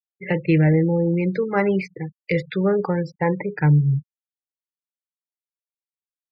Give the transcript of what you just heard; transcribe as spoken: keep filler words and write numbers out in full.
La iniciativa del movimiento humanista estuvo en constante cambio.